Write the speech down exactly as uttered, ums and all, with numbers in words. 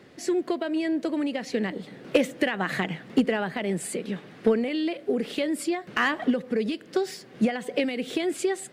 Es un copamiento comunicacional, es trabajar y trabajar en serio, ponerle urgencia a los proyectos y a las emergencias